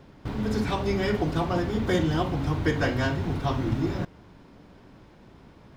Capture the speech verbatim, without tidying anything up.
มันจะทำยังไงผมทำอะไรไม่เป็นแล้วผมทำเป็นแต่งานที่ผมทำอยู่เนี่ย